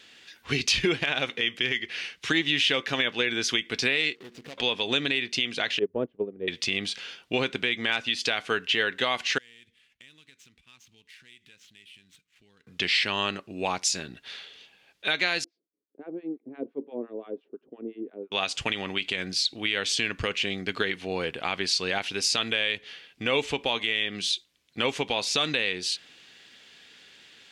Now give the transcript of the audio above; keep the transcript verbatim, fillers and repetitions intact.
We do have a big preview show coming up later this week, but today it's a couple of eliminated teams, actually a bunch of eliminated teams. We'll hit the big Matthew Stafford, Jared Goff trade and look at some possible trade destinations for Deshaun Watson. Now, guys, having had football in our lives for twenty out of the last twenty-one weekends, we are soon approaching the great void. Obviously, after this Sunday, no football games, no football Sundays.